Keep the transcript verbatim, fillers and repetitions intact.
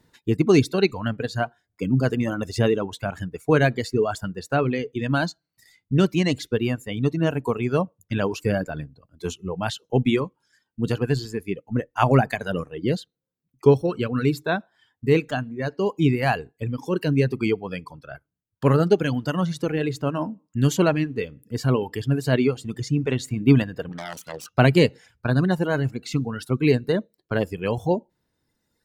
Y el tipo de histórico, una empresa que nunca ha tenido la necesidad de ir a buscar gente fuera, que ha sido bastante estable y demás, no tiene experiencia y no tiene recorrido en la búsqueda de talento. Entonces, lo más obvio muchas veces es decir, hombre, hago la carta a los reyes, cojo y hago una lista del candidato ideal, el mejor candidato que yo pueda encontrar. Por lo tanto, preguntarnos si esto es realista o no, no solamente es algo que es necesario, sino que es imprescindible en determinados casos. ¿Para qué? Para también hacer la reflexión con nuestro cliente, para decirle, ojo,